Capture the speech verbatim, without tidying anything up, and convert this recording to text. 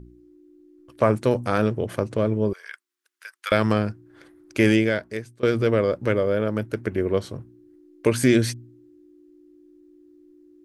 Faltó algo, faltó algo de trama que diga esto es de verdad, verdaderamente peligroso. Por si,